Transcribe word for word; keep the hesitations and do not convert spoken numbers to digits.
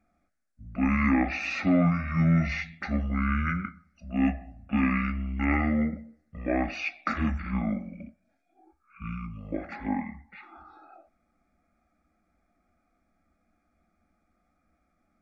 They are so used to me that they know my schedule, he muttered.